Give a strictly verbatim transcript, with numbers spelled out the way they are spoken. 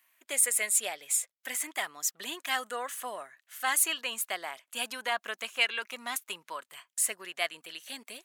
Aceites esenciales. Presentamos Blink Outdoor cuatro. Fácil de instalar. Te ayuda a proteger lo que más te importa. Seguridad inteligente,